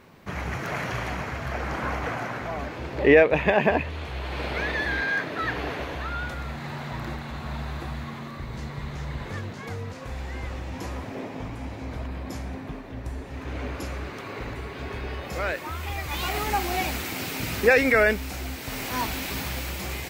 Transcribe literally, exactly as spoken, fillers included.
Yep. Right. I want to win. Yeah, you can go in. Oh.